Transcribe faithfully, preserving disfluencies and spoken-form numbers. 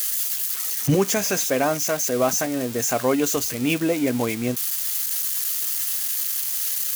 Muchas esperanzas se basan en el desarrollo sostenible y el movimiento